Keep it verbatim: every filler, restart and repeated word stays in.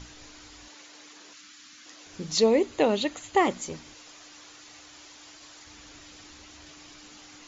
Джой тоже кстати.